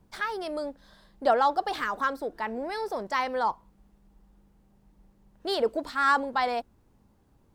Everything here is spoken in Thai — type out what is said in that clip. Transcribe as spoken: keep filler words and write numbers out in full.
ใช่ไงมึงเดี๋ยวเราก็ไปหาความสุขกันมึงไม่ต้องสนใจมันหรอกนี่เดี๋ยวกูพามึงไปเลย